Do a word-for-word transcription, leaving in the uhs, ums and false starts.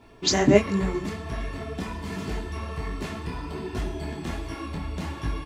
avec nous.